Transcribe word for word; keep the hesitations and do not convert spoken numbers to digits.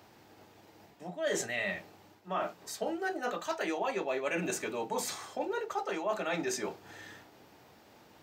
僕はですね、まあそんなになんか肩弱い弱い言われるんですけど、僕そんなに肩弱くないんですよ。